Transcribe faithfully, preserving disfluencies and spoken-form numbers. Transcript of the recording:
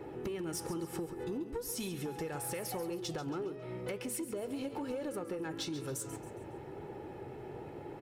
Apenas quando for impossível ter acesso ao leite da mãe é que se deve recorrer às alternativas.